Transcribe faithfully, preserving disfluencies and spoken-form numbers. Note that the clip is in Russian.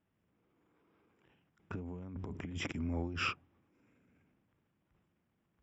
квн по кличке малыш